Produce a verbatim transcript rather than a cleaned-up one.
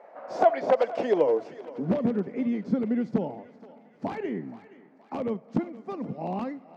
seventy-seven kilos, one hundred eighty-eight centimeters tall, fighting out of Tinfelhuai,